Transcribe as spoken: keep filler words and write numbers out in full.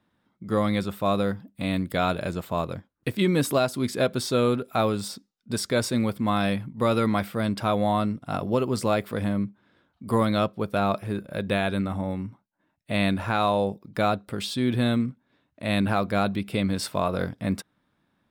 growing as a father, and God as a father. If you missed last week's episode, I was discussing with my brother, my friend Taiwan, uh, what it was like for him growing up without his, a dad in the home, and how God pursued him and how God became his father. And